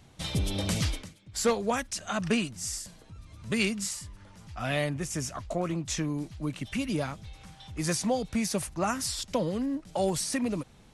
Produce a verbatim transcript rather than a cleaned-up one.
So what are beads? Beads, and this is according to Wikipedia, is a small piece of glass, stone, or similar